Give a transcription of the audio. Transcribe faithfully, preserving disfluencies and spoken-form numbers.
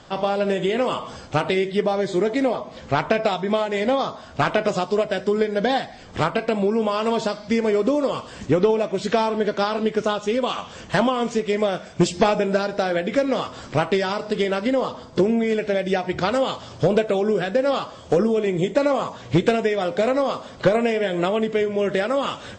පාලනය ගේනවා රටේ ඒකීයභාවය සුරකින්නවා රටට අභිමානය එනවා රටට සතුරට ඇතුල් වෙන්න බෑ රටට මුළු මානව ශක්තියම යොදවනවා යොදවලා කෘෂිකාර්මික කාර්මික සහ සේවා හැම අංශයකම නිෂ්පාදන ධාරිතාවය වැඩි කරනවා රටේ ආර්ථිකය නගිනවා තුන් වීලට වැඩි අපි කනවා හොඳට ඔලු හැදෙනවා ඔලු වලින් හිතනවා හිතන දේවල් කරනවා කරන ඒවාන් නව නිපැයුම් වලට යනවා